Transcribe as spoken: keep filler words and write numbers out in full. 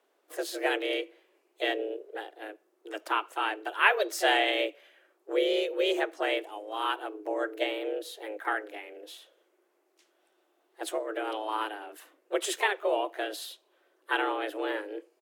this is going to be in uh, the top five, but I would say we we have played a lot of board games and card games. That's what we're doing a lot of, which is kind of cool because I don't always win.